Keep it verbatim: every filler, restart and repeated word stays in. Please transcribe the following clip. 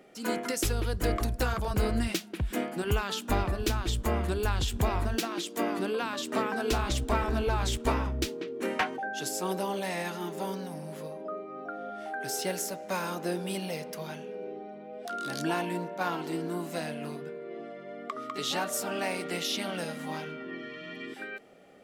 L'idée serait de tout abandonner. Ne lâche pas, ne lâche pas, ne lâche pas, ne lâche pas, ne lâche pas, ne lâche pas, ne lâche pas. Je sens dans l'air un vent nouveau. Le ciel se part de mille étoiles. Même la lune parle d'une nouvelle aube. Déjà le soleil déchire le voile.